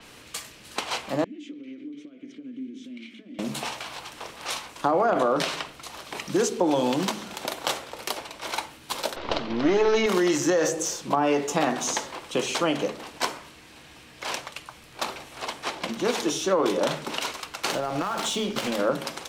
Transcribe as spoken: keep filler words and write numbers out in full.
And initially, it looks like it's going to do the same thing. However, this balloon really resists my attempts to shrink it. And just to show you that I'm not cheating here,